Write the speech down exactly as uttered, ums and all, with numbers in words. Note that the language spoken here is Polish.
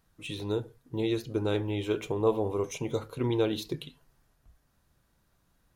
trucizny nie jest bynajmniej rzeczą nową w rocznikach kryminalistyki.